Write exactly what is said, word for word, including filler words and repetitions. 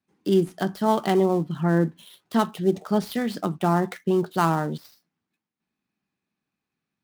is a tall annual herb topped with clusters of dark pink flowers.